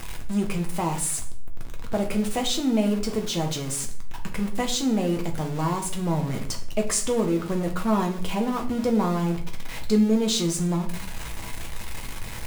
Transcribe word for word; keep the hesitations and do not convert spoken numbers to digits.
You confess, but a confession made to the judges, a confession made at the last moment, extorted when the crime cannot be denied, diminishes not